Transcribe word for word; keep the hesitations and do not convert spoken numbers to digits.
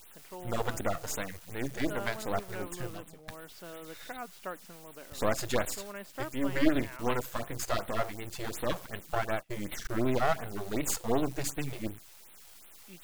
control. No, it's about the same. These, these so are meant to like move too much more, so the crowd starts in a little bit early. So I suggest, so when I start if you really now, want to fucking start diving into yourself and find out who you truly are and release all of this thing that you've